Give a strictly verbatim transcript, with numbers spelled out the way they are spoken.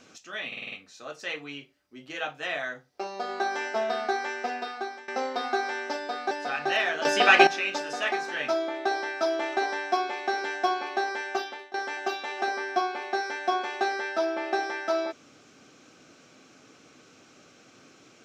strings. So let's say we, we get up there. So I'm there. Let's see if I can change to the second string.